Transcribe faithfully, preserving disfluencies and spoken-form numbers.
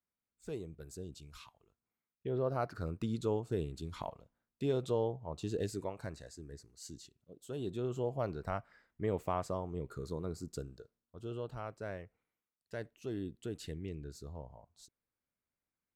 肺炎本身已经好了，比如说他可能第一周肺炎已经好了，第二周、哦、其实 X 光看起来是没什么事情，所以也就是说患者他没有发烧没有咳嗽，那个是真的、哦、就是说他在在最最前面的时候、哦、